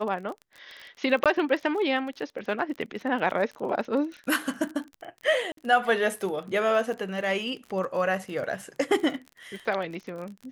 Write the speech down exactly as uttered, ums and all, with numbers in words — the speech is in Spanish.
escoba, ¿no? Si no pagas un préstamo, llegan muchas personas y te empiezan a agarrar escobazos. No, pues ya estuvo. Ya me vas a tener ahí por horas y horas. Está buenísimo.